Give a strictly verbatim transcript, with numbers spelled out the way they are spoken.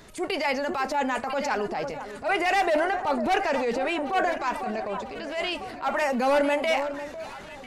છૂટી જાય છે અને પાછા નાટકો ચાલુ થાય છે. હવે જ્યારે બહેનોને પગભર કરવી હોય છે, હવે ઇમ્પોર્ટન્ટ પાર્ટ તમને કહું છું, ઇટ ઇઝ વેરી આપણે ગવર્મેન્ટે